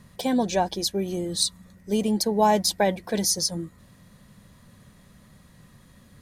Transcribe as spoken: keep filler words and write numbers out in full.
Camel jockeys were used, leading to widespread criticism.